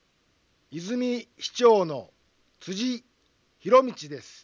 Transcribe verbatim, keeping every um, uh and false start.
泉市長の辻博道です。